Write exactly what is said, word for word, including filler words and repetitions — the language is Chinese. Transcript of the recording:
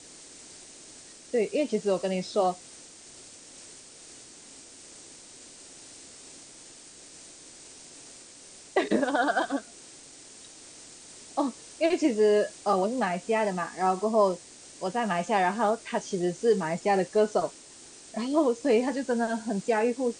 对，因为其实我跟你说，哦，因为其实呃我是马来西亚的嘛，然后过后我在马来西亚，然后他其实是马来西亚的歌手，然后所以他就真的很家喻户晓，